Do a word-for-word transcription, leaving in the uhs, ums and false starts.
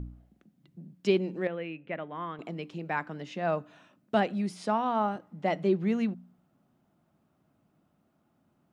didn't really get along, and they came back on the show. But you saw that they really